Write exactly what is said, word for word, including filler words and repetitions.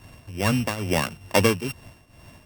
one by one. Although this